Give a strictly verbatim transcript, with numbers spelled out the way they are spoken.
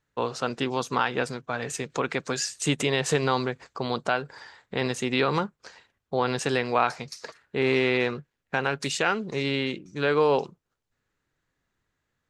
los antiguos mayas, me parece, porque pues sí tiene ese nombre como tal en ese idioma o en ese lenguaje. Eh, Canal Pichán y luego